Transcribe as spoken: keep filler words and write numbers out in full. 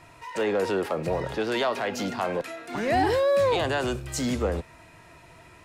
这个是粉末的，就是药材鸡汤的，营养价值基本。